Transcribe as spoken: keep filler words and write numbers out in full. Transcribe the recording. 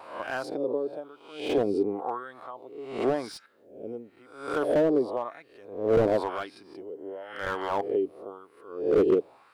asking the bartender questions and ordering complicated drinks. And then people, their families going, I get it. Everyone has a right to do it. We're all there. We all paid for, for a ticket.